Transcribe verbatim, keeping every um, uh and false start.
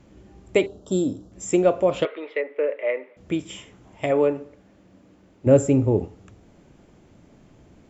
Teck Ghee Singapore Shopping Centre and Peacehaven Nursing Home.